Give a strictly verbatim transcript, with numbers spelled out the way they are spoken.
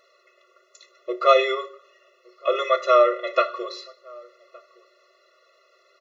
Okayu, Alu Matar, and tacos.